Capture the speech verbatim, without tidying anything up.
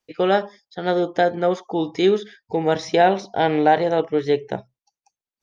agrícola s'han adoptat nous cultius comercials en l'àrea del projecte.